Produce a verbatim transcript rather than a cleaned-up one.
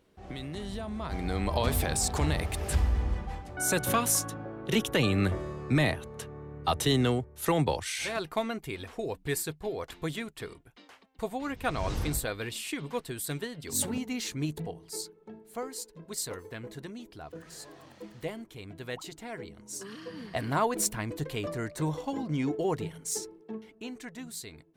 Med nya Magnum A F S Connect. Sätt fast, rikta in, mät. Attino från Bosch. Välkommen till H P Support på YouTube. På vår kanal finns över tjugo tusen videor. Swedish meatballs. First we served them to the meat lovers. Then came the vegetarians. And now it's time to cater to a whole new audience. Introducing